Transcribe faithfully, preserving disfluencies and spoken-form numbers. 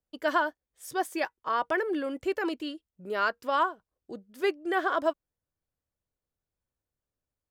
एकः स्वस्य आपणं लुण्ठितमिति ज्ञात्वा उद्विग्नः अभवत्।